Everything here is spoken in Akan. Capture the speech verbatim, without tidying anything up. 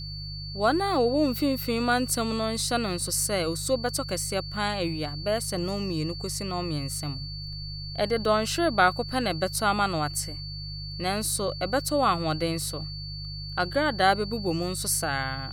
Wɔn a wɔwɔ mfimfini mantam no nhyɛ no nso sɛ osuo bɛtɔ kɛseɛ paa awia bɛyɛ sɛ nnɔnmienu kɔsi nnɔnmiɛnsa mu. Ɛde dɔnhwere baako pɛ na ɛbɛtɔ ama no ate, nanso ɛbɛtɔ wɔ ahoɔden so. Agradaa bɛbobɔ mu nso saa.